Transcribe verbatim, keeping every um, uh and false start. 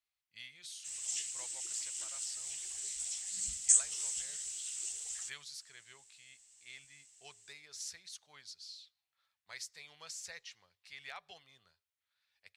E isso provoca separação de pessoas. E lá em Provérbios, Deus escreveu que ele odeia seis coisas, mas tem uma sétima que ele abomina. É